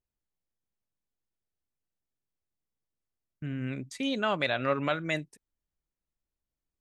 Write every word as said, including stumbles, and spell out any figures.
Mm, sí, no, mira, normalmente.